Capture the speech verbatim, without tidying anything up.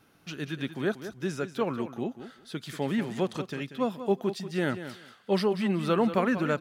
et de découverte des acteurs locaux, ceux qui font vivre votre territoire au quotidien. Aujourd'hui, nous allons parler de la